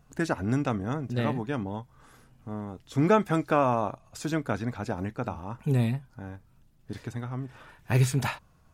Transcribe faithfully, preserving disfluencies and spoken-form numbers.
되지 않는다면 제가 네. 보기엔 뭐 어, 중간 평가 수준까지는 가지 않을 거다. 네. 네. 이렇게 생각합니다. 알겠습니다.